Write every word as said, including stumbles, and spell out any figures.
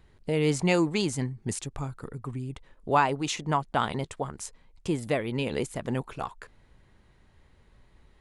"There is no reason," Mister Parker agreed, "why we should not dine at once. 'Tis very nearly seven o'clock."